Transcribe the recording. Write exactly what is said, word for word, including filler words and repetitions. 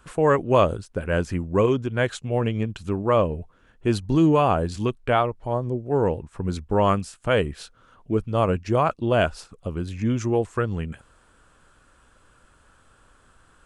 For it was that as he rode the next morning into the Row, his blue eyes looked out upon the world from his bronzed face with not a jot less of his usual friendliness.